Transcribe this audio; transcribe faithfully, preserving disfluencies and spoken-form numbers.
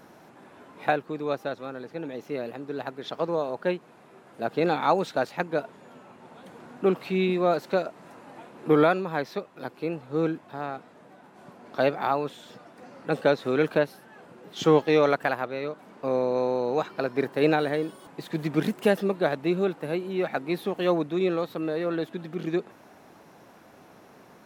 حالكود واساس وأنا اللي كنا معيسيها الحمد لله حق الشقة أوكي لكن عاوز كاس حق دولكي واسكا دولان ما هيسو لكن هول ها قيب عاوز دنكاس هول الكاس سوقي ولا كلا هبايو oo wax kala dirtayna lahayn isku dibridkaas ma gaadhay hool tahay iyo xaqii suuqiyo wadooyin loo sameeyo la isku dibirido